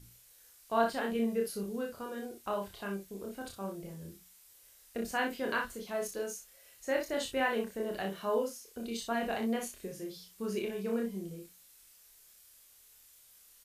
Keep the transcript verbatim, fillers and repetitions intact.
Orte, an denen wir zur Ruhe kommen, auftanken und Vertrauen lernen. Im Psalm vierundachtzig heißt es: Selbst der Sperling findet ein Haus und die Schwalbe ein Nest für sich, wo sie ihre Jungen hinlegt.